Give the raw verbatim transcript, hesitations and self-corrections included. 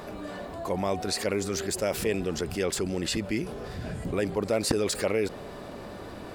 com altres carrers doncs, que està fent doncs, aquí al seu municipi, la importància dels carrers